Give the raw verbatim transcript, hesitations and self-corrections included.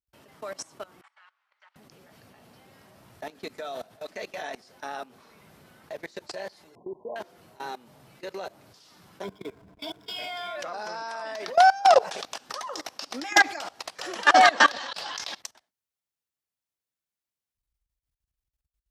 The Force phone app, definitely recommend. Thank you, Carla. Okay, guys. Um, every success. Um, good luck. Thank you. Thank you. Bye. Woo! America.